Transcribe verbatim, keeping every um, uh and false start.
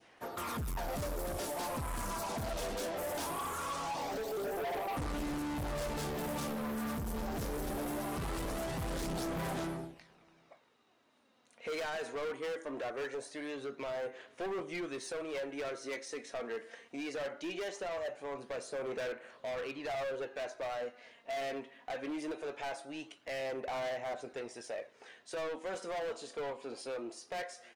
Hey guys, Rode here from Divergent Studios with my full review of the Sony M D R Z X six hundred. These are D J style headphones by Sony that are eighty dollars at Best Buy, and I've been using them for the past week and I have some things to say. So first of all, let's just go over some specs.